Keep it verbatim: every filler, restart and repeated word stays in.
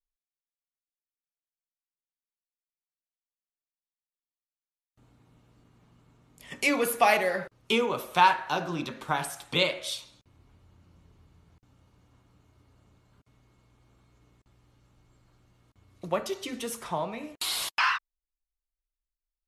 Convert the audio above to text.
Ew, a spider. Ew, a fat, ugly, depressed bitch. What did you just call me?